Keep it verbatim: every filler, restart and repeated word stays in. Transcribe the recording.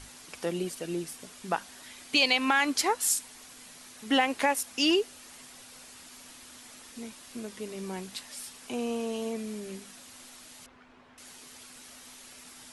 Listo, listo, listo. Va. Tiene manchas blancas y... No tiene manchas. Eh...